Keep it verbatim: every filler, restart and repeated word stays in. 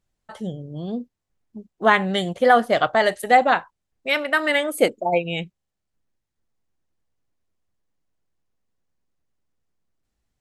ถึงวันหนึ่งที่เราเสียกันไปเราจะได้แบบเนี่ยไม่ต้องมานั่งเสียใจไง